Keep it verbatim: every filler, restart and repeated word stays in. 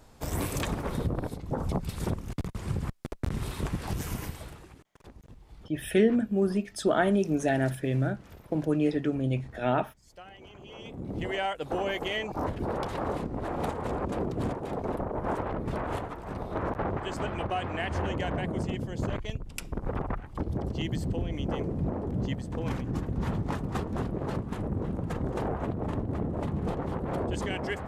Die Filmmusik zu einigen seiner Filme komponierte Dominik Graf. Here we are at the buoy again. Just letting the boat naturally go backwards here for a second. Jib is pulling me, Dim. Jib is pulling me. Just going to drift